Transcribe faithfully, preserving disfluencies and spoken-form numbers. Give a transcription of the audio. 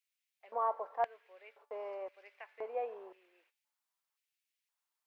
hemos apostado por, este, por esta feria y